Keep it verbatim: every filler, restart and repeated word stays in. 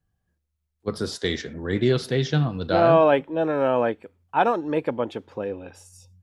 What's a station? Radio station on the dial? No, like no, no, no. Like I don't make a bunch of playlists.